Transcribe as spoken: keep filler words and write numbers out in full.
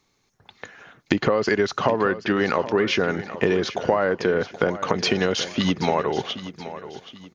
Because it is covered because during is covered operation, during it is quieter, it is than continuous feed models.